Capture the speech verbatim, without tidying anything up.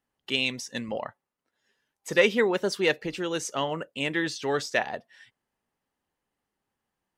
games, and more. Today here with us we have Pitcher List's own Anders Jorstad.